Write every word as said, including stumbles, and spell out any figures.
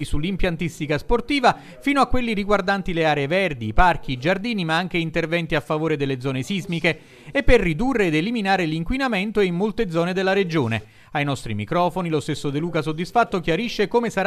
sull'impiantistica sportiva fino a quelli riguardanti le aree verdi, i parchi, i giardini, ma anche interventi a favore delle zone sismiche e per ridurre ed eliminare l'inquinamento in molte zone della regione. Ai nostri microfoni lo stesso De Luca soddisfatto chiarisce come sarà